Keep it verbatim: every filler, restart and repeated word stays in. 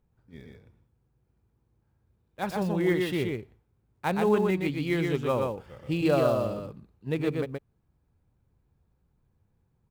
Yeah. That's, That's some, some weird, weird shit. shit. I knew, I knew a nigga, nigga years ago. ago. He, uh, nigga, nigga